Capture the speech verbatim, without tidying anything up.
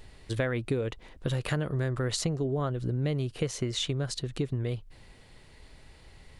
was very good, but I cannot remember a single one of the many kisses she must have given me.